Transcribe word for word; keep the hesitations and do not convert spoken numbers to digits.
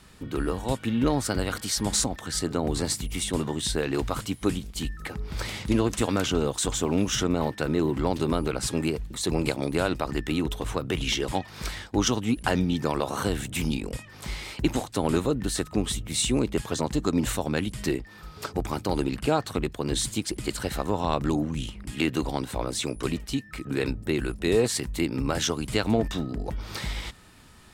de l'Europe, il lance un avertissement sans précédent aux institutions de Bruxelles et aux partis politiques. Une rupture majeure sur ce long chemin entamé au lendemain de la Seconde Guerre mondiale par des pays autrefois belligérants, aujourd'hui amis dans leur rêve d'union. Et pourtant, le vote de cette constitution était présenté comme une formalité. Au printemps deux mille quatre, les pronostics étaient très favorables au oui. Les deux grandes formations politiques, l'U M P et le P S, étaient majoritairement pour.